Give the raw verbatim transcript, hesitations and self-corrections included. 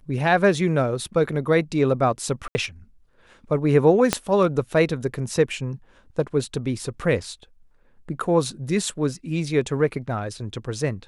We have, as you know, spoken a great deal about suppression, but we have always followed the fate of the conception that was to be suppressed, because this was easier to recognize and to present.